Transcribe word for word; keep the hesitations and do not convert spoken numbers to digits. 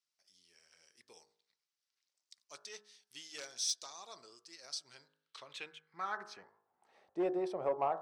i, øh, i bogen. Og det vi starter med, det er simpelthen content marketing. Det er det, som Help Marketing